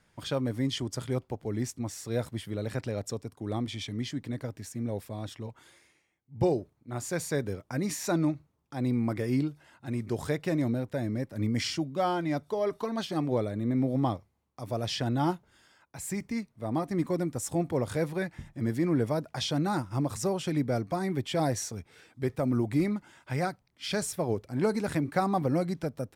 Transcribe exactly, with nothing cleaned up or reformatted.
עכשיו מבין שהוא צריך להיות פופוליסט מסריח בשביל ללכת לרצות את כולם, בשביל שמישהו יקנה כרטיסים להופעה שלו. בואו, נעשה סדר. אני סנו, אני מגעיל, אני דוחה כי אני אומר את האמת, אני משוגע, אני הכל, כל מה שאמרו עליי, אני ממורמר. אבל השנה עשיתי, ואמרתי מקודם את הסכום פה לחבר'ה, הם הבינו לבד, השנה, המחזור שלי ב-אלפיים תשע עשרה, בתמלוגים, היה שש ספרות. אני לא אגיד לכם כמה, ואני לא אגיד את